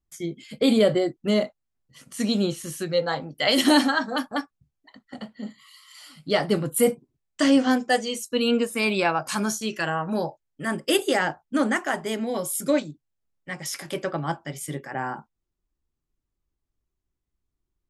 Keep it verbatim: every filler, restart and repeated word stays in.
し、エリアでね、次に進めないみたいな。いや、でも絶対ファンタジースプリングスエリアは楽しいから、もう、なんだ、エリアの中でもすごい、なんか仕掛けとかもあったりするから、